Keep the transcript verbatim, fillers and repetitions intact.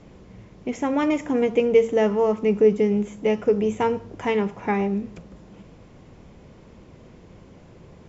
if someone is committing this level of negligence there could be some kind of crime